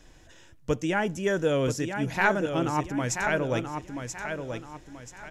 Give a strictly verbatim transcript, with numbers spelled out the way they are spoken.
But the idea, though, is if you have an unoptimized title like